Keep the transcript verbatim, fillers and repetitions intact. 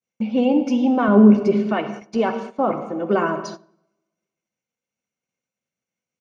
Hen dŷ mawr diffaith, diarffordd yn y wlad.